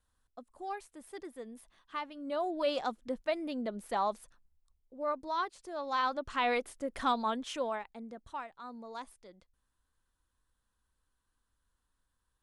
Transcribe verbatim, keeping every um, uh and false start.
Of course, the citizens, having no way of defending themselves, were obliged to allow the pirates to come on shore and depart unmolested.